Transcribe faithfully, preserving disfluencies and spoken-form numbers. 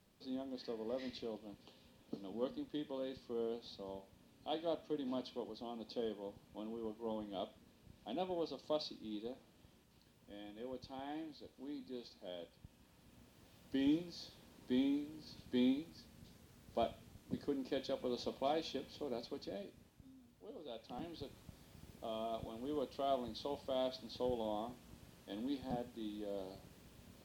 The youngest of eleven children. And the working people ate first, so I got pretty much what was on the table when we were growing up. I never was a fussy eater, and there were times that we just had beans, beans, beans, but we couldn't catch up with the supply ship, so that's what you ate. Well, there was at times that uh, when we were traveling so fast and so long, and we had the uh,